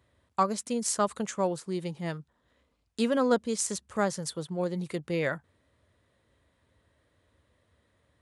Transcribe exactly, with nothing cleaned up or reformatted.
Augustine's self-control was leaving him. Even Alypius' presence was more than he could bear.